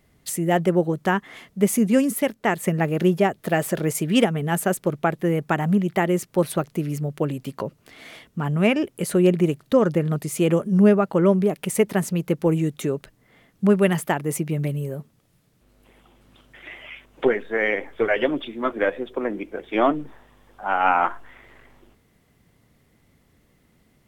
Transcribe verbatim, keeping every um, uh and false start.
Universidad de Bogotá decidió insertarse en la guerrilla tras recibir amenazas por parte de paramilitares por su activismo político. Manuel es hoy el director del noticiero Nueva Colombia, que se transmite por YouTube. Muy buenas tardes y bienvenido. Pues, eh, Soraya, muchísimas gracias por la invitación. Ah,